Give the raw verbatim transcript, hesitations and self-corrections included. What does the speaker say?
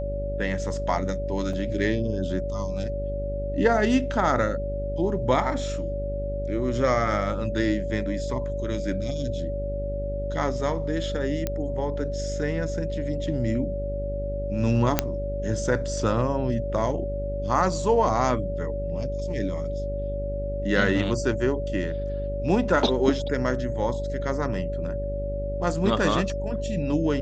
tem essas paradas todas de igreja e tal, né? E aí, cara, por baixo, eu já andei vendo isso só por curiosidade. O casal deixa aí por volta de cem a cento e vinte mil numa recepção e tal, razoável, não é das melhores. E aí Uhum. você vê o quê? Muita, hoje tem mais divórcio do que casamento, né? Mas muita Aham. gente continua